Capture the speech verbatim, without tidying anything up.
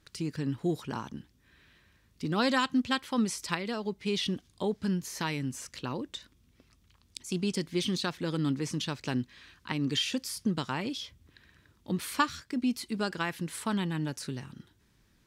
Artikeln hochladen. Die neue Datenplattform ist Teil der europäischen Open Science Cloud. Sie bietet Wissenschaftlerinnen und Wissenschaftlern einen geschützten Bereich, um fachgebietsübergreifend voneinander zu lernen.